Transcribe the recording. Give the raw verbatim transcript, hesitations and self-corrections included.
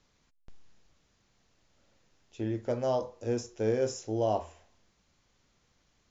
телеканал стс лав